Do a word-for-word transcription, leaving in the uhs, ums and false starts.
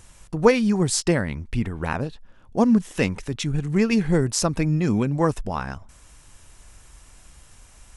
The way you were staring, Peter Rabbit, one would think that you had really heard something new and worthwhile.